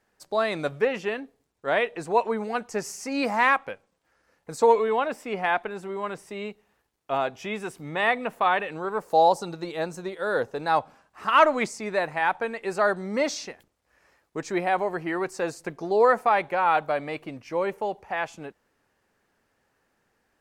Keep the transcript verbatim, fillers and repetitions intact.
Explain the vision, right, is what we want to see happen. And so what we want to see happen is we want to see uh, Jesus magnified in River Falls into the ends of the earth. And now, how do we see that happen is our mission, which we have over here, which says to glorify God by making joyful, passionate